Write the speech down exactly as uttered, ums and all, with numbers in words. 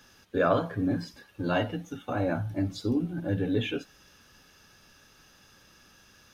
The alchemist lighted the fire, and soon a delicious